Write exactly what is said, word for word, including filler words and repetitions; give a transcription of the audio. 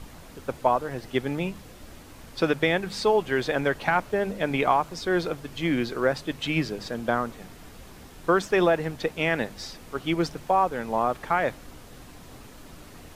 that the Father has given me?" So the band of soldiers and their captain and the officers of the Jews arrested Jesus and bound him. First they led him to Annas, for he was the father-in-law of Caiaphas.